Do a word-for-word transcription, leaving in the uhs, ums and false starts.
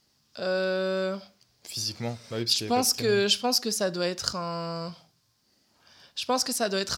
Euh... Physiquement, bah oui, parce je pense que je pense que ça doit être un. Je pense que ça doit être